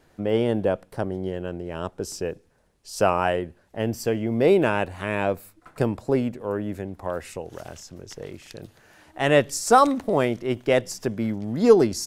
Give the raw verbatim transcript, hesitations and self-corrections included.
may end up coming in on the opposite side, and so you may not have complete or even partial racemization. And at some point, it gets to be really